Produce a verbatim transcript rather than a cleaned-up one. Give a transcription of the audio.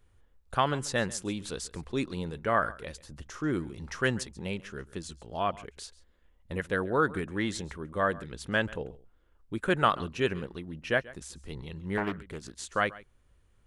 Common sense leaves us completely in the dark as to the true, intrinsic nature of physical objects, and if there were good reason to regard them as mental, we could not legitimately reject this opinion merely because it strikes